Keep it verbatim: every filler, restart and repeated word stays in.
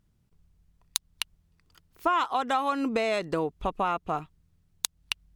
Fa a ɔda hɔ no bɛyɛ dɛw papaapa.